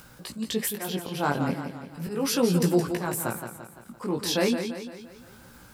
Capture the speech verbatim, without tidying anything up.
Ochotniczych Straży Pożarnych wyruszył w dwóch trasach. Krótszej